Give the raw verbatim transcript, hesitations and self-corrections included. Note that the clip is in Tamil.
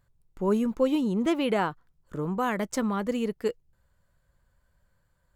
போயும் போயும் இந்த வீடா? ரொம்ப அடைச்ச மாதிரி இருக்கு.